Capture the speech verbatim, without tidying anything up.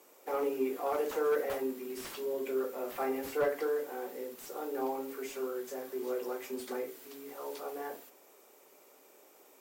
county auditor and the school uh, finance director. Uh, it's unknown for sure exactly what elections might be held on that.